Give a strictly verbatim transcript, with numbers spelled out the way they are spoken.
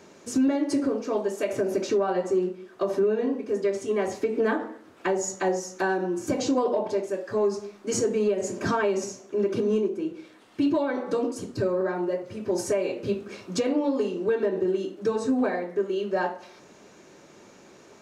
It's meant to control the sex and sexuality of women because they're seen as fitna, as, as um, sexual objects that cause disobedience and chaos in the community. People aren't, don't tiptoe around that, people say it. People, genuinely, women believe, those who wear it believe that